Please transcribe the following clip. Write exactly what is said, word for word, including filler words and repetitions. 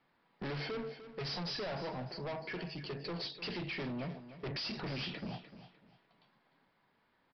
Le feu est censé avoir un pouvoir purificateur spirituellement et psychologiquement.